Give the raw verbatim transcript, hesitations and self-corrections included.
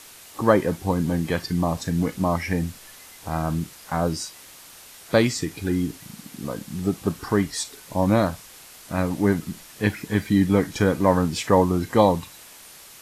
great appointment getting Martin Whitmarsh in um, as basically like the, the priest on earth. Uh, with if if you looked at Lawrence Stroll as God,